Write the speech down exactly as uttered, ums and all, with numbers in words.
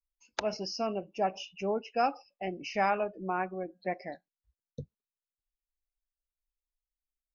was the son of Judge George Gough and Charlotte Margaret Becker.